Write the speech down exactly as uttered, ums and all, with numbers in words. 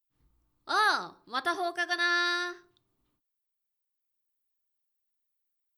ああ、また放課かな。